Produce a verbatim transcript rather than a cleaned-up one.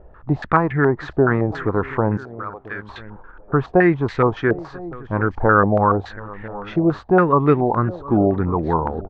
Despite her experience with her friends and relatives, her stage associates, and her paramours, she was still a little unschooled in the world.